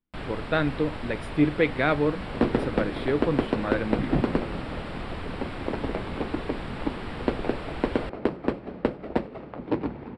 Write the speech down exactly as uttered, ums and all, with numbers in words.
Por tanto, la extirpe Gabor desapareció cuando su madre murió.